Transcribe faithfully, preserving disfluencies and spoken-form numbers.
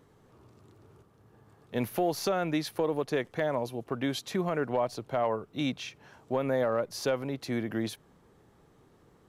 In full sun, these photovoltaic panels will produce two hundred watts of power each when they are at seventy-two degrees